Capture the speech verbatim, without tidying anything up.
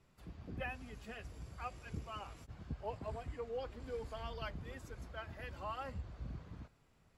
down to your chest, up and fast. I want you to walk into a bar like this. It's about head high.